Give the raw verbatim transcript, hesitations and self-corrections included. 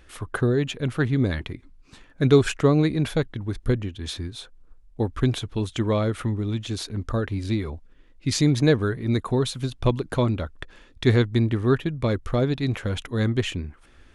for courage and for humanity, and though strongly infected with prejudices, or principles derived from religious and party zeal, he seems never, in the course of his public conduct, to have been diverted by private interest or ambition